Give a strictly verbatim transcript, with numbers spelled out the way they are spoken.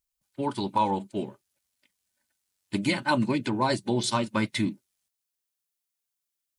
four to the power of four. Again, I'm going to rise both sides by two.